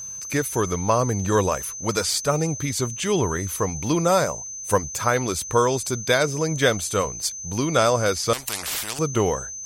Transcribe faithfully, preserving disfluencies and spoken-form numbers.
Gift for the mom in your life with a stunning piece of jewelry from Blue Nile. From timeless pearls to dazzling gemstones, Blue Nile has something she'll adore.